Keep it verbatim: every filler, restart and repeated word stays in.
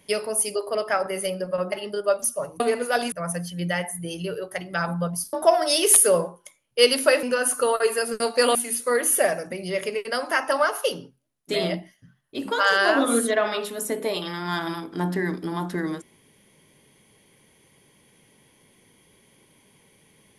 e eu consigo colocar o desenho do Bob, carimbo do Bob Esponja. Pelo menos ali estão as atividades dele, eu carimbava o Bob Esponja. Com isso, ele foi vendo as coisas, não pelo se esforçando. Tem dia que ele não tá tão afim, Sim. né? E quantos Mas... alunos geralmente você tem numa, na turma, numa turma?